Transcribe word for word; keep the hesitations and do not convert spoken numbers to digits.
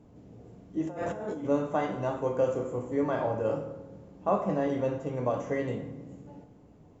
if I can't even find enough workers to fulfil my order how can I even think about training